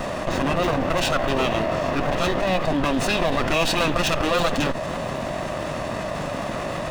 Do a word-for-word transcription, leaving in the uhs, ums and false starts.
somos una empresa privada y por tanto convencidos de que es una empresa privada que